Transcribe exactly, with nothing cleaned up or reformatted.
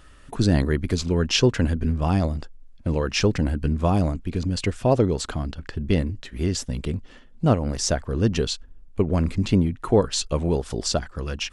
was angry because Lord Chiltern had been violent, and Lord Chiltern had been violent because Mister Fothergill's conduct had been, to his thinking, not only sacrilegious, but one continued course of wilful sacrilege.